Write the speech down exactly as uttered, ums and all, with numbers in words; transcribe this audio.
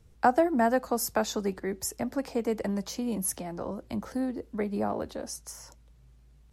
Other medical specialty groups implicated in the cheating scandal include radiologists.